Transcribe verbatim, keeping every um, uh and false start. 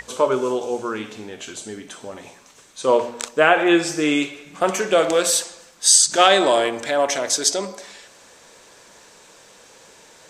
It's probably a little over eighteen inches, maybe twenty. So that is the Hunter Douglas Skyline panel track system.